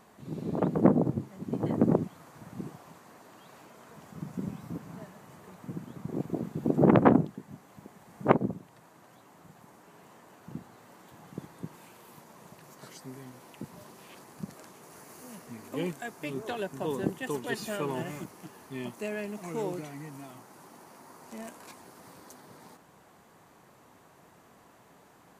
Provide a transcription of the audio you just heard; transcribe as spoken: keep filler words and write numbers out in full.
Oh, a big dollop of them just went just down there, yeah. Of their own accord. Oh, going in now. Yeah.